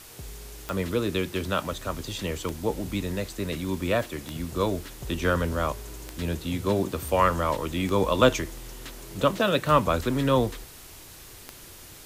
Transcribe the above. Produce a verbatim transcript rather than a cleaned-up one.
I mean, really, there, there's not much competition there. So what would be the next thing that you would be after? Do you go the German route? You know, do you go the foreign route, or do you go electric? Dump down in the comment box. Let me know